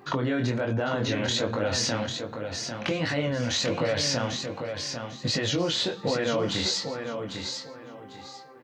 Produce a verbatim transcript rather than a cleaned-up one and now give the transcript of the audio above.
escolheu de verdade no seu coração. Quem reina no seu coração? Jesus ou Herodes?